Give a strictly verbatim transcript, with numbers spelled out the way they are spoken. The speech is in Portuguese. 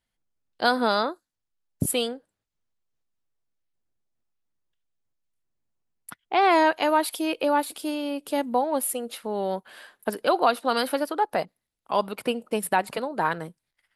Aham, sim. É, eu acho que eu acho que, que é bom assim, tipo, fazer- eu gosto pelo menos de fazer tudo a pé. Óbvio que tem, tem cidade que não dá, né?